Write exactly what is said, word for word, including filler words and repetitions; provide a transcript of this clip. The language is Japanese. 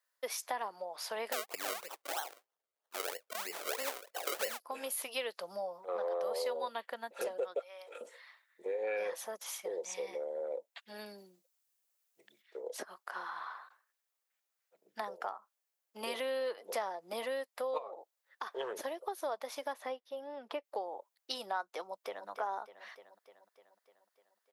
そしたらもうそれが踏み込みすぎるともうなんかどうしようもなくなっちゃうのでね、いやそうですよね。そうですよね。うん。そうか。なんか寝るじゃあ寝るとあ、うん、それこそ私が最近結構いいなって思ってるのが